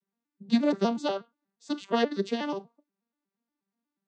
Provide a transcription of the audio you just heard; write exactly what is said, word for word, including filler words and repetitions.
Give it a thumbs up, subscribe to the channel.